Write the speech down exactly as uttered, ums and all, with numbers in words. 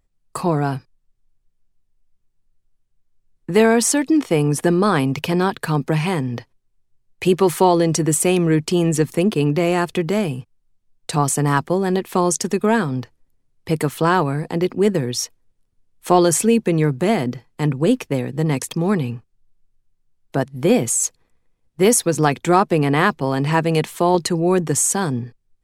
Cora. There are certain things the mind cannot comprehend. People fall into the same routines of thinking day after day. Toss an apple and it falls to the ground. Pick a flower and it withers. Fall asleep in your bed and wake there the next morning. But this, this was like dropping an apple and having it fall toward the sun.